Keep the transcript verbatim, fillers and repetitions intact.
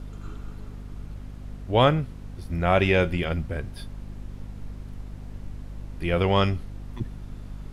One is Nadia the Unbent. The other one